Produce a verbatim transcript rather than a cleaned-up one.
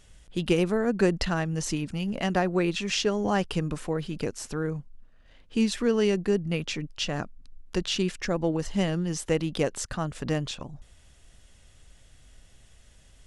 He gave her a good time this evening, and I wager she'll like him before he gets through. He's really a good-natured chap. The chief trouble with him is that he gets confidential.